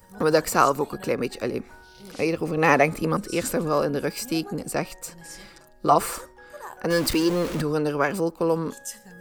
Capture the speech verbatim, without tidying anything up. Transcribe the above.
Wat ik zelf ook een klein beetje, allee, als je erover nadenkt, iemand eerst en vooral in de rug steken, is echt laf. En een tweede, door een wervelkolom